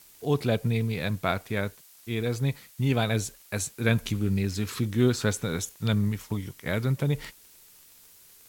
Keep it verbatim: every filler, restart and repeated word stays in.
ott lehet némi empátiát érezni. Nyilván ez, ez rendkívül nézőfüggő, szóval ezt, ezt nem mi fogjuk eldönteni.